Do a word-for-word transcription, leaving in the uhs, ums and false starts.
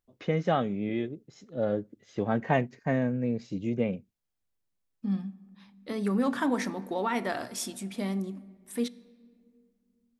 偏向于喜呃喜欢看看那个喜剧电影。嗯，呃，有没有看过什么国外的喜剧片？你非常